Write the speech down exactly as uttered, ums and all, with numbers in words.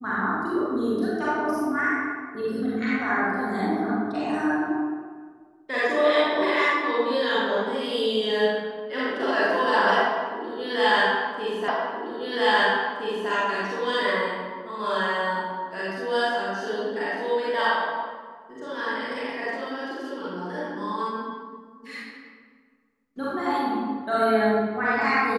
mà nó chứa nhiều chất chống oxy hóa, nhiều khi mình ăn vào cơ thể mình nó cũng trẻ hơn. Cà chua em cũng hay ăn, hầu như là có gì, ờ, em cũng cho cà chua vào ấy. Ví dụ như là thịt xào ví dụ như là thịt xào cà chua này, xong rồi, à, cà chua xào trứng, cà chua với đậu. Nói chung là em thấy cà chua nó chua chua, ngọt ngọt rất là ngon. Đúng đó em. Rồi, ờ, ngoài ra thì